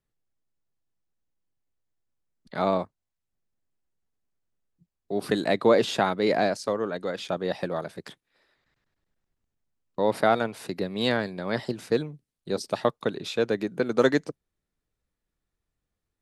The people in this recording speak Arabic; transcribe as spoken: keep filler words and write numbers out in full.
اه. وفي الاجواء الشعبيه، اثاره الاجواء الشعبيه حلوه على فكره. هو فعلا في جميع النواحي الفيلم يستحق الاشاده جدا، لدرجه